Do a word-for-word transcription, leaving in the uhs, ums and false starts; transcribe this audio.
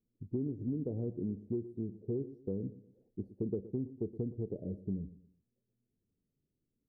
Die böhmische Minderheit in Schleswig-Holstein ist von der fünf Prozent Hürde ausgenommen.